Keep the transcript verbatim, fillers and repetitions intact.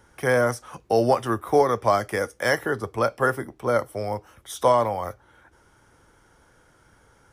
podcast or want to record a podcast, Anchor is the pl- perfect platform to start on.